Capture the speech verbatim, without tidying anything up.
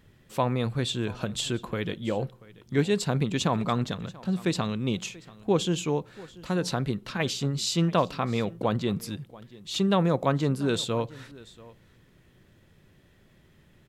方面会是很吃亏的。有有些产品就像我们刚刚讲的，它是非常的 niche， 或者是说它的产品太新，新到它没有关键字，新到没有关键字的时候，